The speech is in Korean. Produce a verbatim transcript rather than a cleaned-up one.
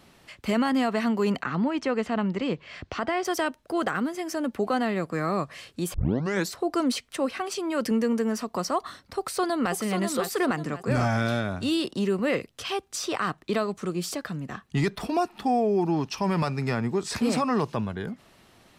대만 해협의 항구인 아모이 지역의 사람들이 바다에서 잡고 남은 생선을 보관하려고요. 이 생선을 소금, 식초, 향신료 등등등을 섞어서 톡 쏘는 맛을 톡 내는 소스를 만들었고요. 네. 이 이름을 캐치압이라고 부르기 시작합니다. 이게 토마토로 처음에 만든 게 아니고 생선을 네. 넣었단 말이에요?